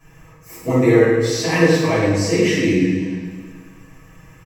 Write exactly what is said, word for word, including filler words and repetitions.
When they are satisfied and satiated,